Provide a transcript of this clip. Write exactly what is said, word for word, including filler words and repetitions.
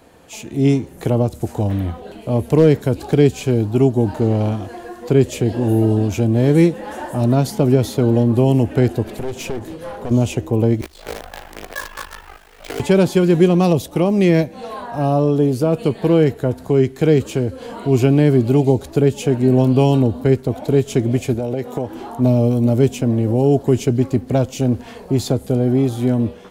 i kravat pukovnije. Projekat kreće drugog trećeg u Ženevi, a nastavlja se u Londonu petog trećeg kod naše kolegice. Večeras je ovdje bilo malo skromnije, ali zato projekat koji kreće u Ženevi drugog trećeg i Londonu petog trećeg bit će daleko na, na većem nivou, koji će biti praćen i sa televizijom